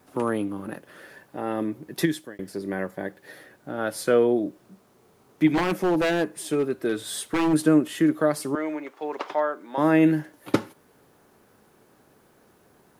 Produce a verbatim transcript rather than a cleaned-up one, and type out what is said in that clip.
spring on it. Um, two springs, as a matter of fact. Uh, so be mindful of that so that the springs don't shoot across the room when you pull it apart. Mine